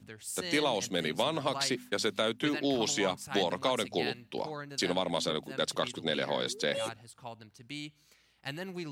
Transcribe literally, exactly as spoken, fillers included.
tilaus meni vanhaksi ja se täytyy uusia vuorokauden kuluttua. Siinä on varmaan se kaksikymmentäneljä H S C.